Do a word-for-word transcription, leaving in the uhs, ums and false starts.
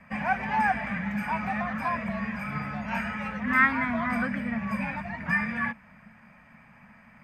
नाही नाही बघ तिकडं